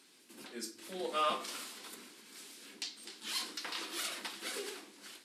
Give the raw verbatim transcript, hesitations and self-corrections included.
is pull up